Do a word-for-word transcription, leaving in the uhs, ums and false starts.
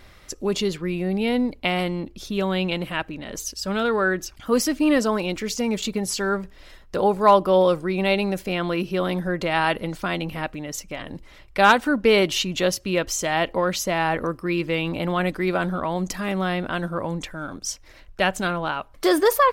which is reunion and healing and happiness. So in other words, Josefina is only interesting if she can serve the overall goal of reuniting the family, healing her dad, and finding happiness again. God forbid she just be upset or sad or grieving and want to grieve on her own timeline, on her own terms. That's not allowed. Does this